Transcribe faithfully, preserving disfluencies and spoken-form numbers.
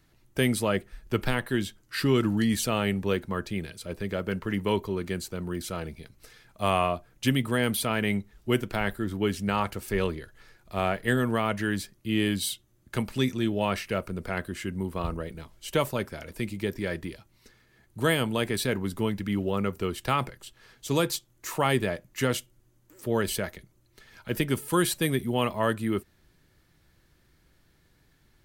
Things like the Packers should re-sign Blake Martinez. I think I've been pretty vocal against them re-signing him. Uh, Jimmy Graham signing with the Packers was not a failure. Uh, Aaron Rodgers is completely washed up and the Packers should move on right now. Stuff like that. I think you get the idea. Graham, like I said, was going to be one of those topics. So let's try that just for a second. I think the first thing that you want to argue if